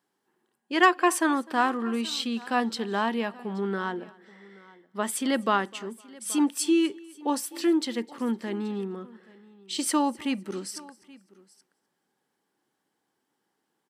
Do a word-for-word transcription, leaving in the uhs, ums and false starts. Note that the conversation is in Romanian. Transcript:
Era casa notarului și cancelaria comunală. Vasile Baciu simți o strângere cruntă în inimă și se opri brusc.